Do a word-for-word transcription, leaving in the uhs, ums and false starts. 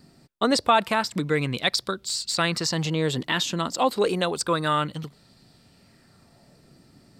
On this podcast, we bring in the experts, scientists, engineers, and astronauts, all to let you know what's going on in the